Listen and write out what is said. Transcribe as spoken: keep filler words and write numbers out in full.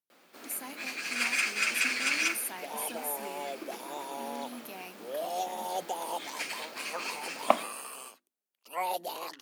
The site that P R is an early site associated with gang culture.